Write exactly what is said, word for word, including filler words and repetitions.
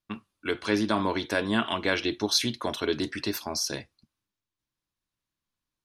Le président mauritanien engage des poursuites contre le député français.